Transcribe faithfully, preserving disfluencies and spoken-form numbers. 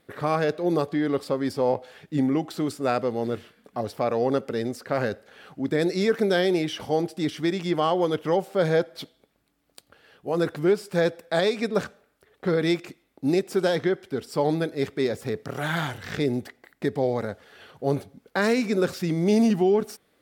Er hatte und natürlich sowieso im Luxusleben, das er als Pharaonenprinz hatte. Und dann irgendwann kommt die schwierige Wahl, die er getroffen hat, wo er gewusst hat, eigentlich gehöre ich nicht zu den Ägyptern, sondern ich bin ein Hebräerkind geboren. Und eigentlich sind meine Wurzeln